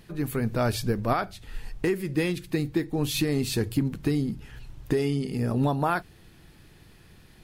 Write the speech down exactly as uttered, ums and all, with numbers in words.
de enfrentar esse debate. É evidente que tem que ter consciência que tem, tem uma máquina